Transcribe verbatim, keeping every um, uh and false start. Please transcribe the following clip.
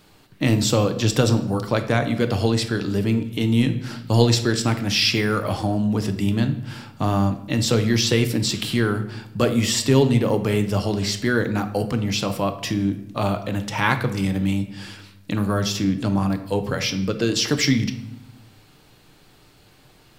And so it just doesn't work like that. You've got the Holy Spirit living in you. The Holy Spirit's not going to share a home with a demon. Um, and so you're safe and secure, but you still need to obey the Holy Spirit and not open yourself up to uh, an attack of the enemy in regards to demonic oppression. But the scripture you